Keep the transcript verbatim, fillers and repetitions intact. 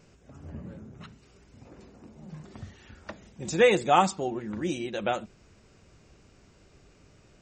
In today's gospel, we read about